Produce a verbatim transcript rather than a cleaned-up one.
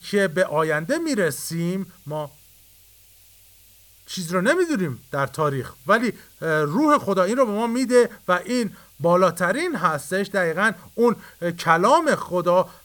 که به آینده میرسیم ما چیز رو نمیدونیم در تاریخ، ولی روح خدا این رو به ما میده و این بالاترین هستش. دقیقاً اون کلام خدا